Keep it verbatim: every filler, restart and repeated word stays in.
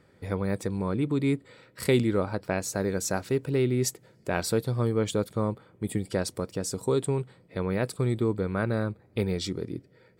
حمایت مالی بودید، خیلی راحت و از طریق صفحه پلیلیست در سایت هامیباش دات کام میتونید که از پادکست خودتون حمایت کنید و به منم انرژی بدید.